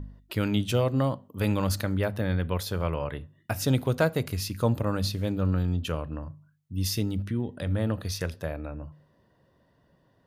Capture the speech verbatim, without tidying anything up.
che ogni giorno vengono scambiate nelle borse valori, azioni quotate che si comprano e si vendono ogni giorno, di segni più e meno che si alternano.